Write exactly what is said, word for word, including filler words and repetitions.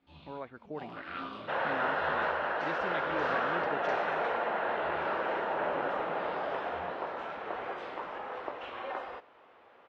or like recording. You know, it just seemed like you was like mood glitching.